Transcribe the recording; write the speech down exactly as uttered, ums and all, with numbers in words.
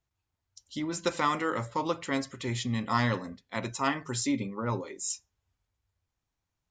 He was the founder of public transportation in Ireland at a time preceding railways.